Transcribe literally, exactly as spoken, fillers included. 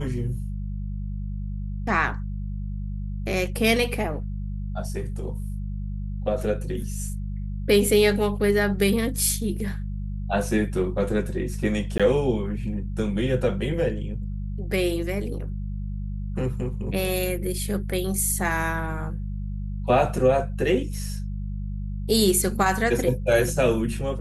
Fugiu. Tá. É Kenan e Kel. Acertou. Quatro a três. Pensei em alguma coisa bem antiga. Acertou. Quatro a três. Kenikel hoje também já tá bem velhinho. Bem velhinho. É, deixa eu pensar. Quatro a três? Isso, quatro a Se três. acertar essa última,